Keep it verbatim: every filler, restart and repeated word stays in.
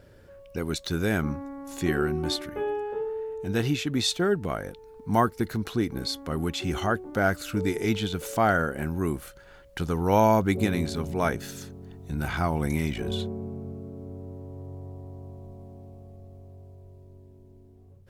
that was to them fear and mystery, and that he should be stirred by it marked the completeness by which he harked back through the ages of fire and roof to the raw beginnings of life in the howling ages.